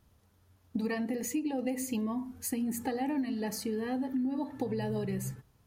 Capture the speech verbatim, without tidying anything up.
Durante el siglo décimo se instalaron en la ciudad nuevos pobladores.